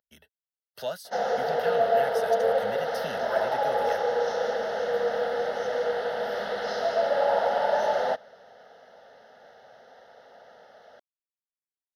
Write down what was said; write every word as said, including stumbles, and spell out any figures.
Plus, you can count on access to a committed team ready to go together.